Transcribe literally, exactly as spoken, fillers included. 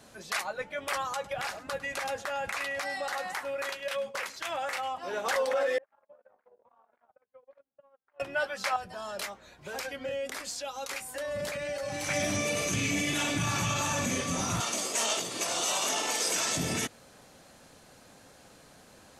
ارجع لك معك احمد نجاتي ومعك سوريا وبشاره الهوري صرنا بجدارة بحكمة الشعب السوري.